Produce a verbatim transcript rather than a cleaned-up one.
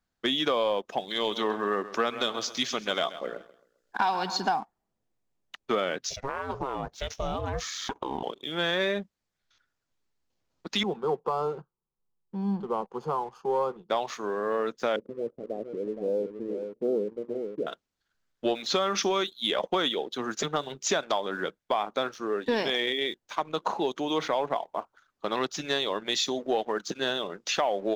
唯一的朋友就是 Brandon 和 Stephen 这两个人。啊，我知道。对，其他的话接触的少，因为第一我没有班，嗯，对吧？不像说你当时在中国上大学的时候，是所有人都能见。我们虽然说也会有就是经常能见到的人吧，但是因为他们的课多多少少吧，可能说今年有人没修过，或者今年有人跳过，